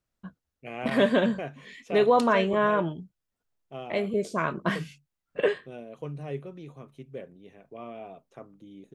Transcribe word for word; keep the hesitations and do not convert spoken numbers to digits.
อ่า ใช่ นึกว่าไม้งาใช่คนไทยมอ่าไอ้ที่สามอัน เอ่อคนไทยก็มีความคิดแบบนี้ฮะว่าทำดี